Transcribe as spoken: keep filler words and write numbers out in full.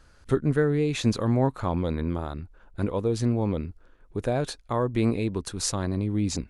Certain variations are more common in man and others in woman, without our being able to assign any reason.